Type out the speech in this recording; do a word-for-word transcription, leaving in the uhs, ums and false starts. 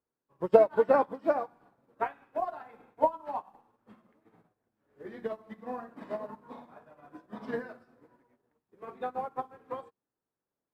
Push out, push out, push out. Time to pull out. One walk. There you go. Keep going. Keep going. Scoot your hips.